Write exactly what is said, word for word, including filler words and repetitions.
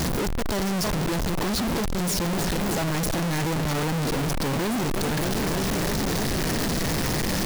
Este comienza a hacer con sus definiciones que la maestra Nadia Paola Mirones Torres, directora de